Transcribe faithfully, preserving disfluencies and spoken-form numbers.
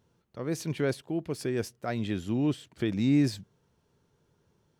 Talvez se não tivesse culpa, você ia estar em Jesus, feliz,